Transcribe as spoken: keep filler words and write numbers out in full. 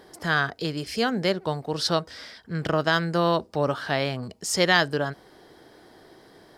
Esta edición del concurso Rodando por Jaén será durante